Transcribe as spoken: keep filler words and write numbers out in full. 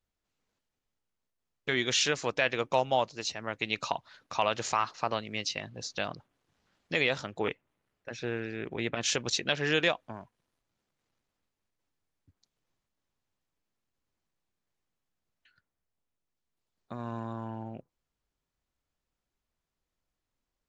就有一个师傅戴着个高帽子在前面给你烤，烤了就发发到你面前，类似这样的，那个也很贵，但是我一般吃不起，那是日料，嗯。嗯，